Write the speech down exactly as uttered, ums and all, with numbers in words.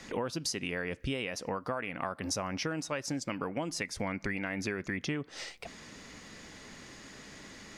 or a subsidiary of P A S or Guardian. Arkansas Insurance License number one six one three nine zero three two.